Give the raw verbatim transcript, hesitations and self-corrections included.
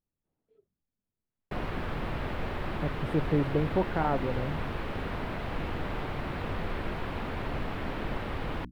É que você fez bem focado, né?